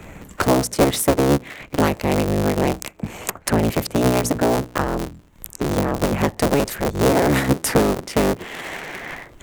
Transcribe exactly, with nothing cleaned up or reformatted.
close to your city. Like I remember like twenty, fifteen years ago, um, yeah, we had to wait for a year to, to